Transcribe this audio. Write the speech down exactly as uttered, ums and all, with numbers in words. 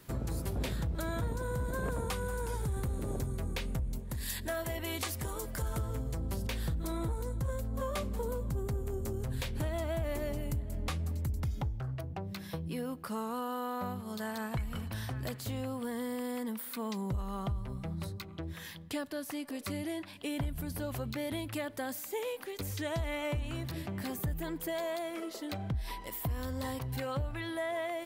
Now baby, just go ghost. Ooh, hey. You called, I let you in and four walls. Kept our secrets hidden, eating fruit so forbidden. Kept our secrets safe, cause the temptation, it felt like pure relay.